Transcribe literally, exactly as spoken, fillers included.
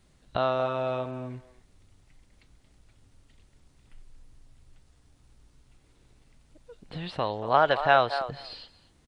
Um, there's a lot of houses.